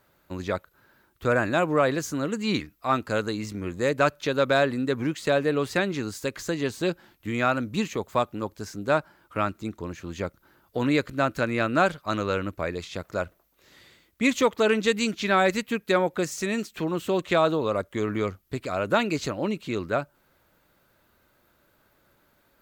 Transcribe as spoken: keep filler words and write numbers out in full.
alacak. Törenler burayla sınırlı değil. Ankara'da, İzmir'de, Datça'da, Berlin'de, Brüksel'de, Los Angeles'ta, kısacası dünyanın birçok farklı noktasında Hrant Dink konuşulacak. Onu yakından tanıyanlar anılarını paylaşacaklar. Birçoklarınca Dink cinayeti Türk demokrasisinin turnusol kağıdı olarak görülüyor. Peki aradan geçen on iki yılda